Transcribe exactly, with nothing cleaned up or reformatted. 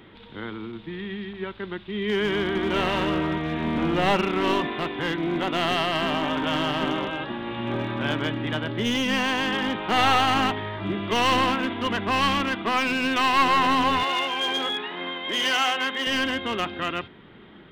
El día que me quiera, la rosa engalana se vestirá de fiesta con su mejor color y al viento las caras